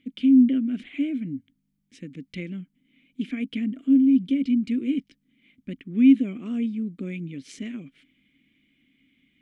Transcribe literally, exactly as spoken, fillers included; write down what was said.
"The kingdom of heaven," said the tailor, "if I can only get into it. But whither are you going yourself?"